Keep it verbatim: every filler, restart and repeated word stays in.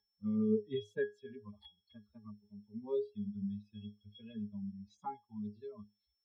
Euh, et cette série, voilà, elle est très très importante pour moi. C'est une de mes séries préférées. Elle est dans mes cinq, on va dire.